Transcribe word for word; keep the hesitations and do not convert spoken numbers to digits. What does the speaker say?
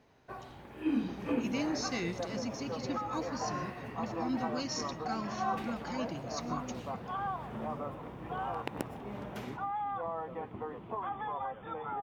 He then served as executive officer of on the West Gulf Blockading Squadron.